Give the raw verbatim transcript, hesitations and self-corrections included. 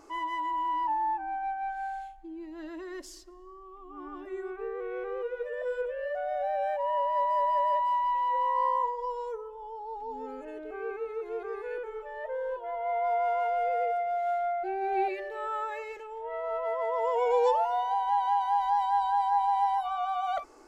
Yes, I